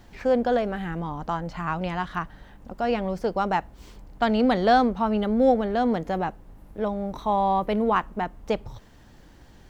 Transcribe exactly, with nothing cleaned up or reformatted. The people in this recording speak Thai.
ขึ้นก็เลยมาหาหมอตอนเช้าเนี่ยแหละค่ะแล้วก็ยังรู้สึกว่าแบบตอนนี้เหมือนเริ่มพอมีน้ำมูกมันเริ่มเหมือนจะแบบลงคอเป็นหวัดแบบเจ็บ